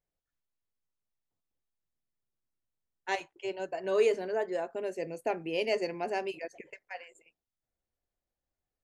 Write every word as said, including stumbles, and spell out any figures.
Ay, qué nota. No, y eso nos ayuda a conocernos también y a ser más amigas, ¿qué te parece?